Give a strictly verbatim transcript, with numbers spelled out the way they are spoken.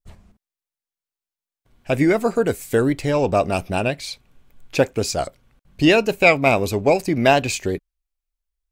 Have you ever heard a fairy tale about mathematics? Check this out. Pierre de Fermat was a wealthy magistrate